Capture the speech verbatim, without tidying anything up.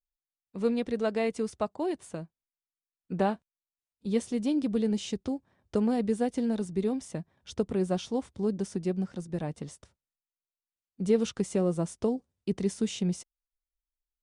Вы мне предлагаете успокоиться? Да. Если деньги были на счету, то мы обязательно разберемся, что произошло вплоть до судебных разбирательств. Девушка села за стол и трясущимися